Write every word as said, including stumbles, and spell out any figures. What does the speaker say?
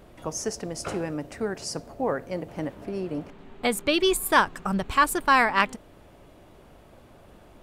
The system is too immature to support independent feeding. As babies suck on the Pacifier Act,